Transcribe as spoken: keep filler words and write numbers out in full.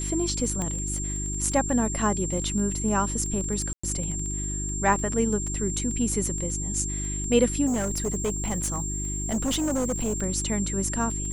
finished his letters, Stepan Arkadyevitch moved the office papers close to him, rapidly looked through two pieces of business, made a few notes with a big pencil, and pushing away the papers turned to his coffee.